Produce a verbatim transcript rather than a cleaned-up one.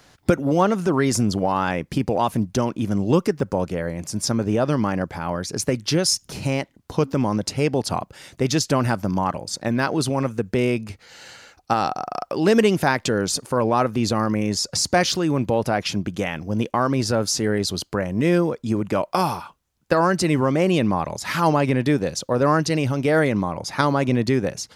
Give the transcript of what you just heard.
But one of the reasons why people often don't even look at the Bulgarians and some of the other minor powers is they just can't put them on the tabletop. They just don't have the models. And that was one of the big uh, limiting factors for a lot of these armies, especially when Bolt Action began. When the Armies of series was brand new, you would go, oh, there aren't any Romanian models. How am I going to do this? Or there aren't any Hungarian models. How am I going to do this?